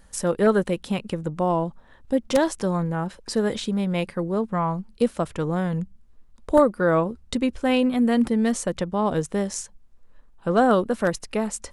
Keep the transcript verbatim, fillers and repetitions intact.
so ill that they can't give the ball, but just ill enough so that she may make her will wrong if left alone. Poor girl, to be playing and then to miss such a ball as this. Hello, the first guest.